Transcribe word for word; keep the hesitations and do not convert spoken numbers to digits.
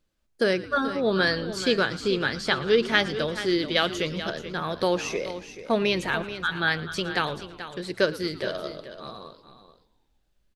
对，跟我们气管系蛮像，就一开始都是比较均衡，然后都学，后面才会慢慢进到就是各自的呃